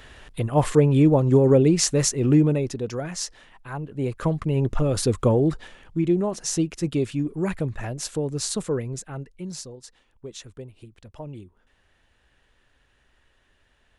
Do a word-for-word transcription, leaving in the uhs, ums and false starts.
In offering you on your release this illuminated address and the accompanying purse of gold, we do not seek to give you recompense for the sufferings and insults which have been heaped upon you.